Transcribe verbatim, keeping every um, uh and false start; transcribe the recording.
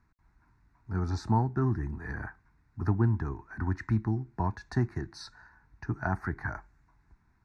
There was a small building there, with a window at which people bought tickets to Africa.